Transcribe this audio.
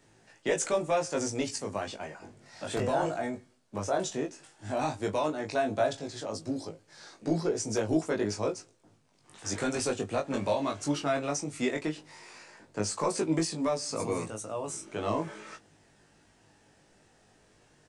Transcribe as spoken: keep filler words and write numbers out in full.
Jetzt kommt was, das ist nichts für Weicheier. Wir bauen ein... Was ansteht? Ja, wir bauen einen kleinen Beistelltisch aus Buche. Buche ist ein sehr hochwertiges Holz. Sie können sich solche Platten im Baumarkt zuschneiden lassen, viereckig. Das kostet ein bisschen was, aber... So sieht das aus. Genau.